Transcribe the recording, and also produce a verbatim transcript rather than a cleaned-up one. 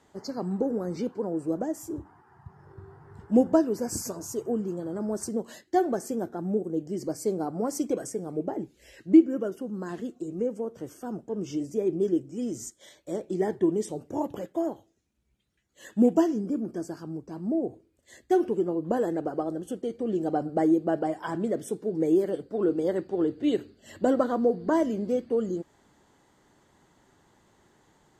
Bachaka mbongo anje pour na ozwa basi. Mobali oza censé olingana na mwasi non. Tant basenga kamour l'église basenga mwasi te basenga mobali. Bible baso mari aimez votre femme comme Jésus a aimé l'église. Hein, il a donné son propre corps. Mobali nde mutazaka mutamo. Tant que nous bala na baba na biso te to linga ba ba ba ami na biso pour meilleur pour le meilleur et pour le pire. Balbara mobali nde to linga